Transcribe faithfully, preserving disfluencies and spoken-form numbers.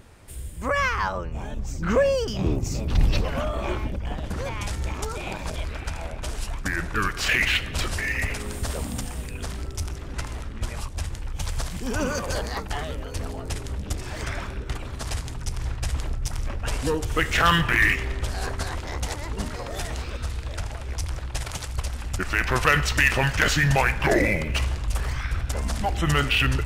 Browns! Greens! Be an irritation to me. Well, they can be. If they prevent me from getting my gold. Not to mention